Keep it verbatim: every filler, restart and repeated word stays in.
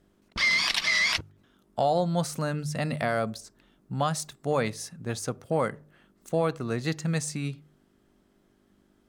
All Muslims and Arabs must voice their support for the legitimacy